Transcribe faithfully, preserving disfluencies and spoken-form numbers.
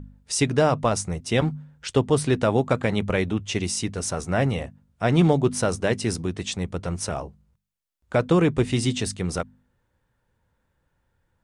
всегда опасны тем, что после того, как они пройдут через сито сознания, они могут создать избыточный потенциал, который по физическим законам